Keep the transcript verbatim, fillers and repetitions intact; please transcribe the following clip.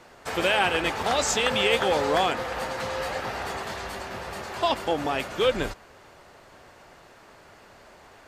For that, and it cost San Diego a run. Oh my goodness.